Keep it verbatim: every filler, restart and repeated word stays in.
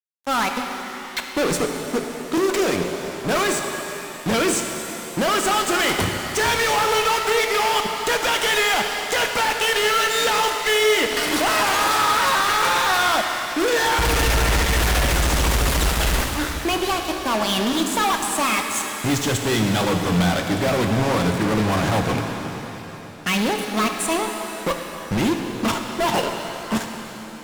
Right. Lewis, where, where, where are you going? Lewis? Lewis? Lewis, answer me! Damn you, I will not be ignored! Get back in here! Get back in here and love me! Ah! Maybe I could go in. He's so upset. He's just being melodramatic. You've got to ignore it if you really want to help him. Are you flexing? What? Me? No!